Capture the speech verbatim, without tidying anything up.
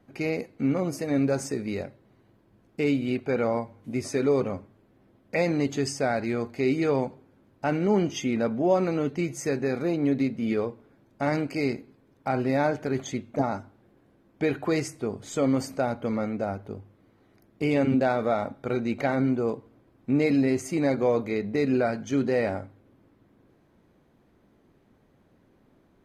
che non se ne andasse via. Egli però disse loro: è necessario che io annunci la buona notizia del regno di Dio anche alle altre città, per questo sono stato mandato. E andava predicando nelle sinagoghe della Giudea.